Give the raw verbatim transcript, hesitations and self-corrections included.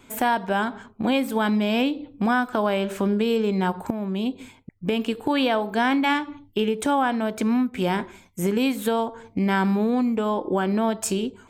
saba mwezi wa Mei mwaka wa elfu mbili na kumi, Benki Kuu ya Uganda ilitoa noti mpya zilizo na muundo wa noti